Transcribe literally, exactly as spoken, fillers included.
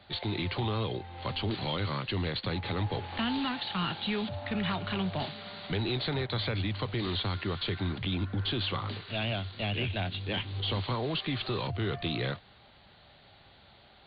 Næsten hundrede år og to høje radiomaster i Kalundborg. Danmarks Radio, København, Kalundborg. Men internet- og satellitforbindelser har gjort teknologien utidssvarende. Ja, ja, ja, det er klart. Ja. Så fra årsskiftet ophører D R